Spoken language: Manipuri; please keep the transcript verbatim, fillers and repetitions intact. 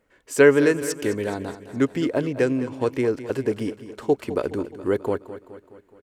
ꯁꯔꯚꯦꯂꯦꯟꯁ ꯀꯦꯃꯦꯔꯥꯅ ꯅꯨꯄꯤ ꯑꯅꯤꯗꯪ ꯍꯣꯇꯦꯜ ꯑꯗꯨꯗꯒꯤ ꯊꯣꯛꯈꯤꯕ ꯑꯗꯨ ꯔꯦꯀꯣꯔꯗ